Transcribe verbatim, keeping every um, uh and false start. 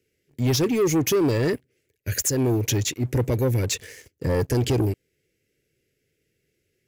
Jeżeli już uczymy, a chcemy uczyć i propagować ten kierunek,